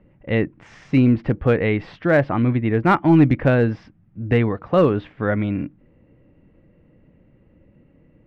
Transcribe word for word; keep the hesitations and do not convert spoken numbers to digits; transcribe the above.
it seems to put a stress on movie theaters, not only because they were closed for, I mean,